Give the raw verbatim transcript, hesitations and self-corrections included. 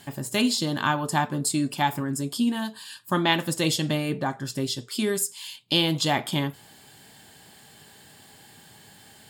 Manifestation, I will tap into Catherine Zenkina from Manifestation Babe, Doctor Stacia Pierce, and Jack Canfield